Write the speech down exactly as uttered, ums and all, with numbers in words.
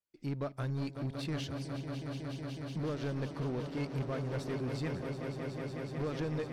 ибо они утешатся. Блаженны кроткие, ибо они наследуют землю. Блаженны